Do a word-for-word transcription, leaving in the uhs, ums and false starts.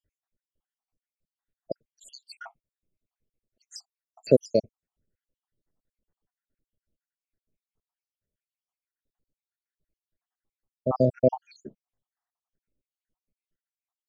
अच्छा, अच्छा। हाँ, हाँ।